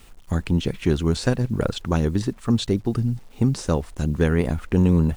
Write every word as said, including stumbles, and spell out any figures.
Our conjectures were set at rest by a visit from Stapleton himself that very afternoon.